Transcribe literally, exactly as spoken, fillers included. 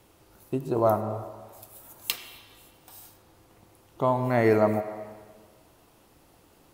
X giờ bằng con này là một